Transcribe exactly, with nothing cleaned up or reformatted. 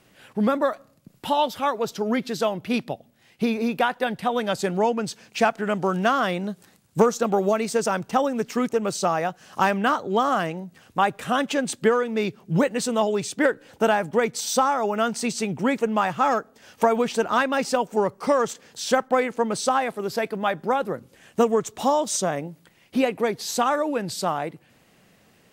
Remember, Paul's heart was to reach his own people. He, he got done telling us in Romans chapter number nine, verse number one, he says, I'm telling the truth in Messiah. I am not lying, my conscience bearing me witness in the Holy Spirit that I have great sorrow and unceasing grief in my heart, for I wish that I myself were accursed, separated from Messiah for the sake of my brethren. In other words, Paul's saying he had great sorrow inside.